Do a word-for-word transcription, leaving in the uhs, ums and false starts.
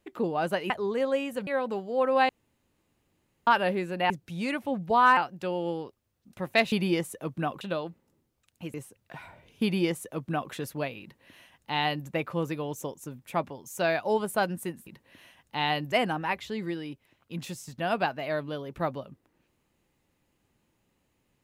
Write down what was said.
cool. I was like, lilies and here all the waterway. Partner who's an beautiful white outdoor professional, hideous, obnoxious. He's this hideous, obnoxious weed, and they're causing all sorts of trouble. So all of a sudden, since and then I'm actually really interested to know about the Arab lily problem.